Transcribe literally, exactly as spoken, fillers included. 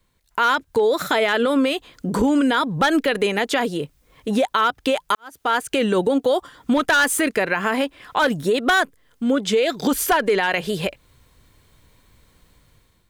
आपको ख़यालों में घूमना बंद कर देना चाहिए। ये आपके आसपास के लोगों को मुतासिर कर रहा है और ये बात मुझे गुस्सा दिला रही है।